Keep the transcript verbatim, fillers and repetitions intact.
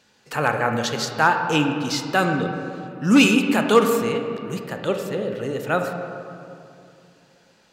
Está alargando, se está enquistando. Luis catorce, Luis catorce, el rey de Francia,